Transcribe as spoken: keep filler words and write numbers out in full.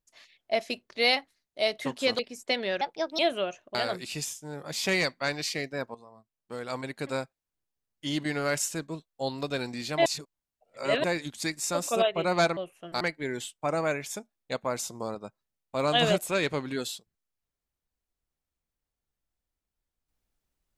e, fikri e, Çok Türkiye'de zor. istemiyorum. Yok niye zor? Ha, Oynanım. ikisini şey yap. Bence şeyde yap o zaman. Böyle Amerika'da iyi bir üniversite bul. Onda dene diyeceğim. Evet. Şey, Evet. arada yüksek Çok lisansla kolay para değil ver, olsun. emek veriyorsun. Para verirsin. Yaparsın bu arada. Paran Evet. varsa yapabiliyorsun.